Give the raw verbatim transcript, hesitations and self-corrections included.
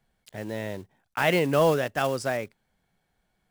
And then I didn't know that that was like